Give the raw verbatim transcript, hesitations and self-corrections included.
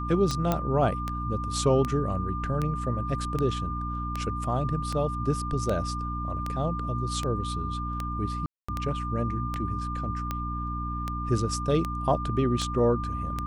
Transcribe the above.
It was not right that the soldier, on returning from an expedition, should find himself dispossessed on account of the services which he had just rendered to his country. His estate ought to be restored to him,